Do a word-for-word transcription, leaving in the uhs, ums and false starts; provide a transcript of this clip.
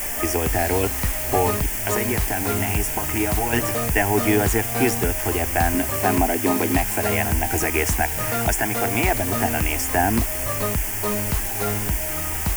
Zoltánról, hogy az egyértelmű, hogy nehéz paklia volt, de hogy ő azért küzdött, hogy ebben fennmaradjon, vagy megfeleljen ennek az egésznek. Aztán, mikor mélyebben utána néztem,